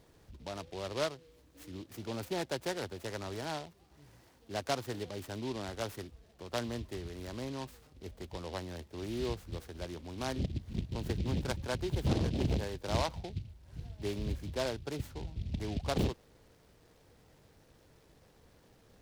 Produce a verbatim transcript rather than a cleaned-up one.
Van a poder ver, si, si conocían esta chacra, esta chacra no había nada. La cárcel de Paysandú, una cárcel totalmente venida menos, este, con los baños destruidos, los celarios muy mal. Entonces nuestra estrategia es una estrategia de trabajo, de dignificar al preso, de buscar...